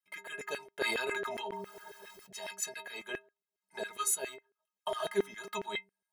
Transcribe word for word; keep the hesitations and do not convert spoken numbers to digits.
എടുക്കാൻ തയ്യാറെടുക്കുമ്പോ ജാക്സന്റെ കൈകൾ നെർവസ് ആയി ആകെ വിയർത്തുപോയി.